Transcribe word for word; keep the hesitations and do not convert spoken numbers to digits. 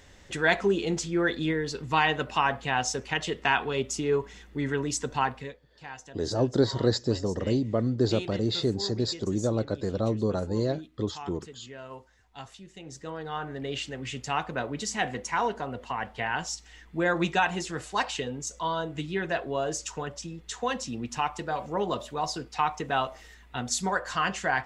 directly into your ears via the podcast, so catch it that way too. We released the podcast. Les altres restes del rei van desaparèixer en ser destruïda la catedral d'Oradea pels turcs. A few things going on in the nation that we should talk about. We just had Vitalik on the podcast where we got his reflections on the year that was twenty twenty. We talked about roll-ups. We also talked about um, smart contract